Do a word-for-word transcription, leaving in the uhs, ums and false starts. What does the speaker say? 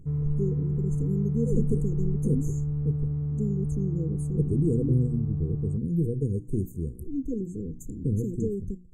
Adresten ben biliyorum. Tekrardan bir tanesi. Peki. Ben de için biliyorum. Peki bir yere bağlandı da yok. O zaman güzel, gayet keyifli yani. Temiz evet. Sadece ortak.